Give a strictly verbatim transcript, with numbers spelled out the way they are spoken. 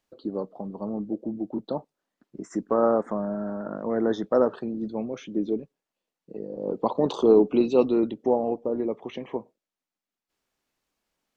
qui va prendre vraiment beaucoup, beaucoup de temps. Et c'est pas, enfin, ouais, là, j'ai pas l'après-midi devant moi, je suis désolé. Et, euh, par contre, euh, au plaisir de, de pouvoir en reparler la prochaine fois.